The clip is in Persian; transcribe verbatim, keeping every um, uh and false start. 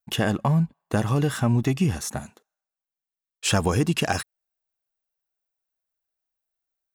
که الان در حال خمودگی هستند. شواهدی که اخ...